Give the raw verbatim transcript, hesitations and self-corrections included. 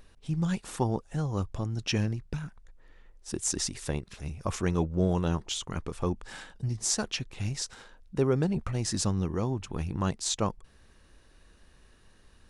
"He might fall ill upon the journey back," said Cissy faintly, offering a worn-out scrap of hope. "And in such a case, there are many places on the road where he might stop."